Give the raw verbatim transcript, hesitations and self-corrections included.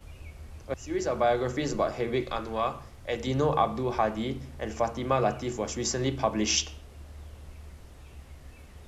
a series of biographies about Hedwig Anuar, Eddino Abdul Hadi and Fatimah Lateef was recently published